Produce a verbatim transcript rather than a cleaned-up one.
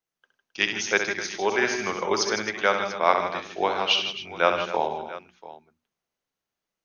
Gegenseitiges Vorlesen und Auswendiglernen waren die vorherrschenden Lernformen.